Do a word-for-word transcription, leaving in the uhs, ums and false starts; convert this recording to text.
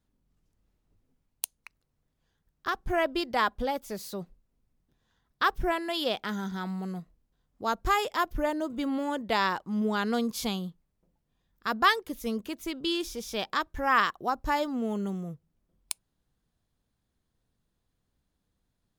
Aprɛ bi da plɛte so. Aprɛ no yɛ ahahammono. Wɔapae aprɛ no bi mu da mmuano nkyɛn. Aba nketenkete bi hyehyɛ aprɛ a wɔapae mu no mu.